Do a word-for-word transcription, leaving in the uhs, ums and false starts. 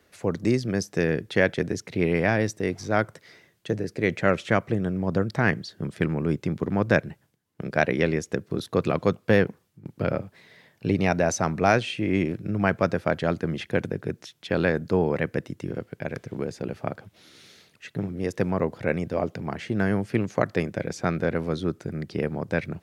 Fordism este ceea ce descrie ea, este exact ce descrie Charles Chaplin în Modern Times, în filmul lui Timpuri Moderne, în care el este pus cot la cot pe uh, linia de asamblaj și nu mai poate face alte mișcări decât cele două repetitive pe care trebuie să le facă. Și când este, mă rog, hrănit de o altă mașină, e un film foarte interesant de revăzut în cheie modernă.